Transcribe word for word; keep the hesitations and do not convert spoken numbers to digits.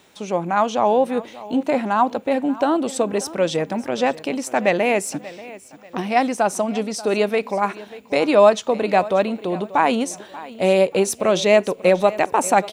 No jornal já houve internauta perguntando sobre esse projeto. É um projeto que ele estabelece a realização de vistoria veicular periódica obrigatória em todo o país. É, esse projeto, eu vou até passar aqui